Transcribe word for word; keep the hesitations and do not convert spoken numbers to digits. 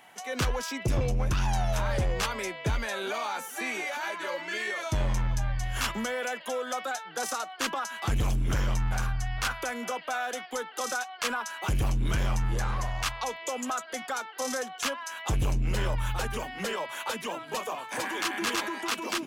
You know what she doing. Ay, mami, dámelo así. Ay, Dios mío. Mira el culote de esa tipa. Ay, Dios mío. Tengo perico y codeína. Ay, Dios mío. Automática con el chip. Ay, Dios mío. Ay, Dios mío. Ay, Dios mío.